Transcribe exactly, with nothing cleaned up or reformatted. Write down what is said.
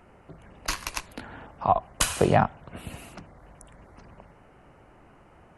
好，肺压。